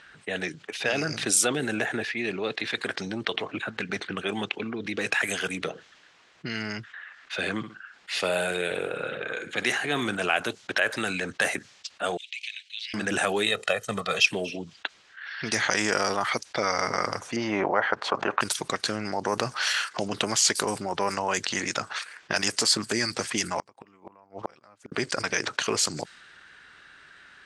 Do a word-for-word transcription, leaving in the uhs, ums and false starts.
يعني فعلًا في إمم. الزمن اللي إحنا فيه دلوقتي فكرة إن أنت تروح لحد البيت من غير ما تقول له دي بقت حاجة غريبة. إمم. فاهم؟ ف فدي حاجة من العادات بتاعتنا اللي انتهت، أو دي كانت جزء من إمم. الهوية بتاعتنا ما بقاش موجود. دي حقيقة. أنا حتى في واحد صديقي أنت فكرتني بالموضوع ده، هو متمسك أوي بموضوع إن هو ييجي لي ده، يعني يتصل بيا أنت فين النهارده كله يقول على الموبايل أنا في البيت أنا جاي لك خلص الموضوع.